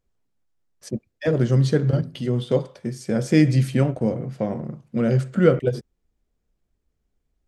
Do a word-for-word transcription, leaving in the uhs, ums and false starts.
C'est l'ère de Jean-Michel Bach qui ressortent et c'est assez édifiant, quoi. Enfin, on n'arrive plus à placer.